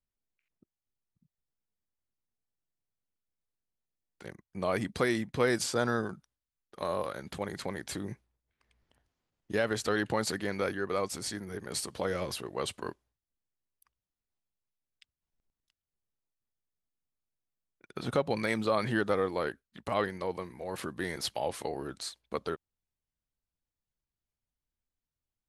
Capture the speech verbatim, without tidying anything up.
Damn. No, he played he played center uh in twenty twenty-two. He averaged thirty points a game that year, but that was the season they missed the playoffs with Westbrook. There's a couple names on here that are like you probably know them more for being small forwards, but they're